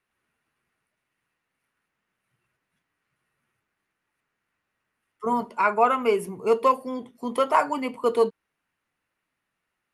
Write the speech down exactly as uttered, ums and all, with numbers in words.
Pronto, agora mesmo. Eu tô com com tanta agonia, porque eu tô